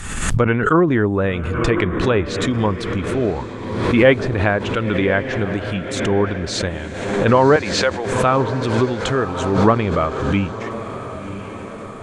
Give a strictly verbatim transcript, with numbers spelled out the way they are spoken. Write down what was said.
But an earlier laying had taken place two months before. The eggs had hatched under the action of the heat stored in the sand, and already several thousands of little turtles were running about the beach.